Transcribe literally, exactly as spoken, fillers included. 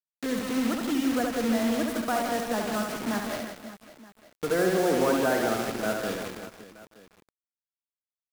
What do you recommend? What's the best diagnostic method? So there is only one diagnostic method.